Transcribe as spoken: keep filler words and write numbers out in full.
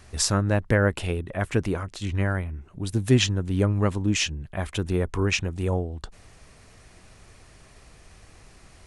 Yes, on that barricade after the octogenarian was the vision of the young revolution after the apparition of the old.